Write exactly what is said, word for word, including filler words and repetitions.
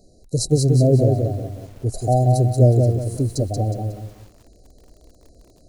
This was a noble, with horns of gold and feet of iron.